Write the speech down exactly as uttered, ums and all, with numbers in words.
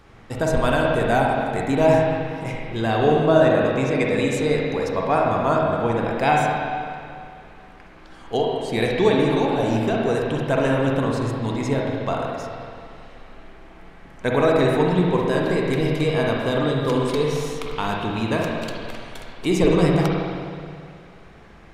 Esta semana te da, te tira la bomba de la noticia que te dice, pues papá, mamá, me voy de la casa. O si eres tú el hijo, la hija, puedes tú estarle dando esta noticia a tus padres. Recuerda que el fondo es lo importante, tienes que adaptarlo entonces a tu vida. Y si algunas de estas